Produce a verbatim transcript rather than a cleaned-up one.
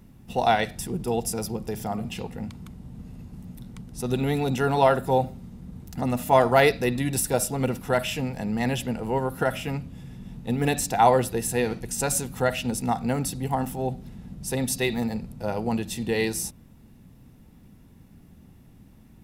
apply to adults as what they found in children. So the New England Journal article on the far right, they do discuss limit of correction and management of overcorrection. In minutes to hours, they say excessive correction is not known to be harmful. Same statement in uh, one to two days.